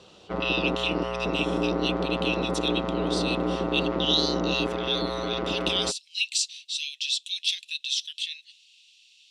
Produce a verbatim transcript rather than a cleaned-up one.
Uh, I can't remember the name of that link, but again, that's going to be posted in all of our uh, podcast links. So just go check the description.